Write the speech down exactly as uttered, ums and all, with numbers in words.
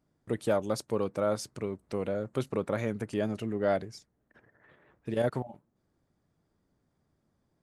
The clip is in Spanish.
bloquearlas por otras productoras, pues por otra gente que vive en otros lugares. Sería como,